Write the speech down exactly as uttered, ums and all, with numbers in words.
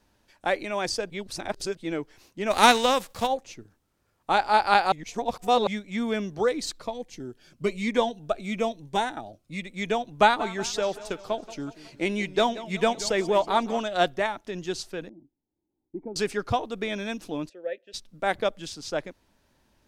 I, you know, I said, you, I said, you know, you know, I love culture. I, I, I, you, you embrace culture, but you don't, you don't bow. You, you don't bow yourself to culture, and you don't, you don't say, well, I'm going to adapt and just fit in. Because if you're called to be an influencer, right? Just back up just a second.